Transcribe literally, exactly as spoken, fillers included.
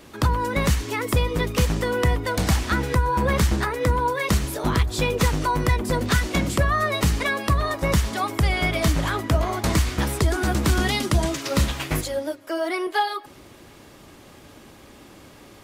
Good and